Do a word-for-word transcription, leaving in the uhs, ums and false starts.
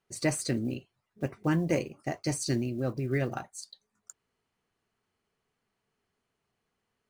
is destiny, but one day that destiny will be realized.